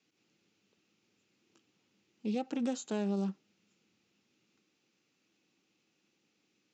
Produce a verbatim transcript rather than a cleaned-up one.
я предоставила